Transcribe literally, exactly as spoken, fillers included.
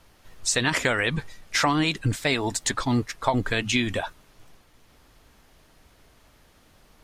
Sennacherib tried and failed to con- conquer Judah.